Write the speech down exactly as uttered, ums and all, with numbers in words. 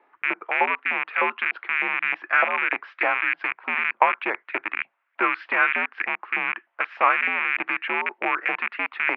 with all of the intelligence community's analytic standards including objectivity. Those standards include assigning an individual or entity to the